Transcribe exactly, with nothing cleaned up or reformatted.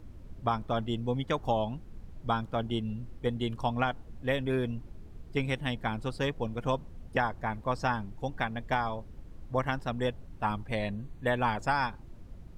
บางตอนดินบ่มีเจ้าของบางตอนดินเป็นดินของรัฐและอื่นๆจึงเฮ็ดให้การชดเชยผลกระทบจากการก่อสร้างโครงการดังกล่าวบ่ทันสำเร็จตามแผนและล่าช้า